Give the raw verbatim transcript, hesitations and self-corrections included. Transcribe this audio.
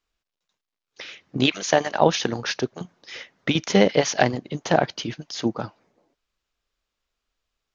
Neben seinen Ausstellungsstücken biete es einen interaktiven Zugang.